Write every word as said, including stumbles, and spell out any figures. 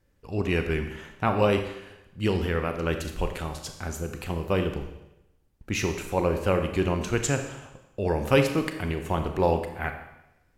Audioboom. That way, you'll hear about the latest podcasts as they become available. Be sure to follow Thoroughly Good on Twitter or on Facebook, and you'll find the blog at